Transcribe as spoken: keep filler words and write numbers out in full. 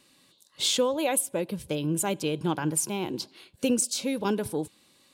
Surely I spoke of things I did not understand, things too wonderful